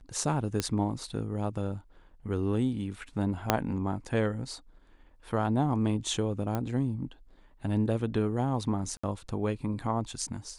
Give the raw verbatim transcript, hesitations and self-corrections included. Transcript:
The sight of this monster rather relieved than heightened my terrors, for I now made sure that I dreamed, and endeavored to arouse myself to waking consciousness.